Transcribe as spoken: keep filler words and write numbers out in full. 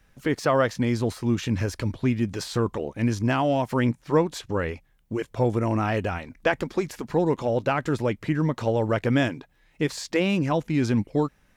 FixRx nasal solution has completed the circle and is now offering throat spray with povidone iodine. That completes the protocol doctors like Peter McCullough recommend. If staying healthy is important,